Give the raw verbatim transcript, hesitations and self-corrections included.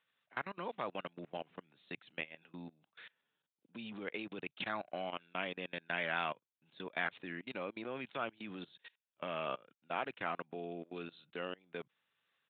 I don't know if I want to move on from the sixth man who we were able to count on night in and night out until after, you know, I mean, the only time he was uh, not accountable was during the